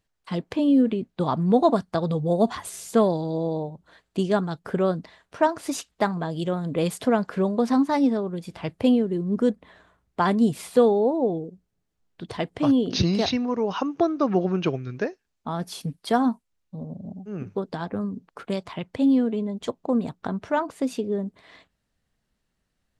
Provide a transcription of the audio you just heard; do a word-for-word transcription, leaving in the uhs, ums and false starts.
달팽이 요리 너 안 먹어봤다고? 너 먹어봤어. 네가 막 그런 프랑스 식당 막 이런 레스토랑 그런 거 상상해서 그러지 달팽이 요리 은근 많이 있어. 또 아, 달팽이 이렇게 진심으로 한 번도 먹어본 적 없는데? 아 진짜? 어 응. 이거 나름 그래 달팽이 요리는 조금 약간 프랑스식은